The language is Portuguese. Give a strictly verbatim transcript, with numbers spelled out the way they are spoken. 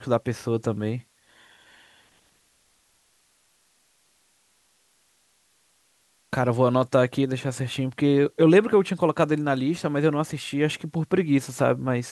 da pessoa também. Cara, eu vou anotar aqui e deixar certinho, porque eu lembro que eu tinha colocado ele na lista, mas eu não assisti, acho que por preguiça, sabe? Mas